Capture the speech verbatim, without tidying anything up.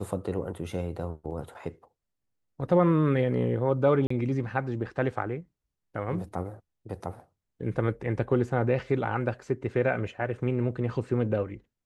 تفضل أن تشاهده وتحبه؟ وطبعا يعني هو الدوري الانجليزي محدش بيختلف عليه. تمام. بالطبع، بالطبع. انت مت... انت كل سنه داخل عندك ست فرق، مش عارف مين ممكن ياخد فيهم الدوري.